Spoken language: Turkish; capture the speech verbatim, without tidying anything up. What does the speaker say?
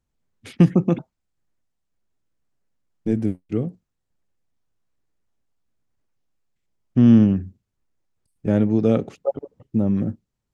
Nedir o? Hmm. Yani bu da kurtarma mi?